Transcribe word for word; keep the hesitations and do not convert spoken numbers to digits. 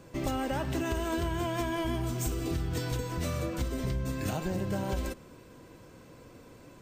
para atrás. La verdad